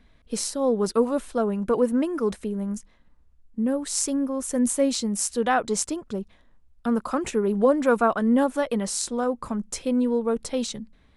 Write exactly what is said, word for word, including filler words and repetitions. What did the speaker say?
His soul was overflowing, but with mingled feelings. No single sensation stood out distinctly. On the contrary, one drove out another in a slow, continual rotation.